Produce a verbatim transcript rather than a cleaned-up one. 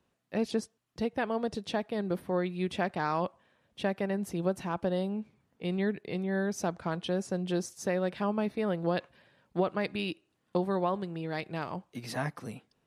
it's just take that moment to check in before you check out, check in and see what's happening in your, in your subconscious, and just say like, how am I feeling? What, what might be overwhelming me right now? Exactly.